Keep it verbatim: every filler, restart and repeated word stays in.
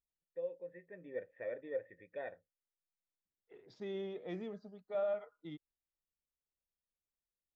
Todo consiste en diver- saber diversificar. Eh, Sí, es diversificar y